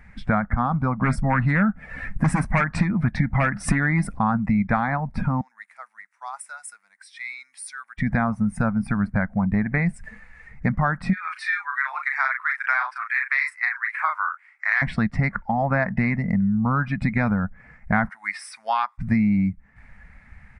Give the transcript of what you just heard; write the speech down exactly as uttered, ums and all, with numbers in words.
dot com. Bill Grismore here. This is part two of a two-part series on the dial tone recovery process of an Exchange Server two thousand seven Service Pack one database. In part two of two, we're going to look at how to create the dial tone database and recover, and actually take all that data and merge it together after we swap the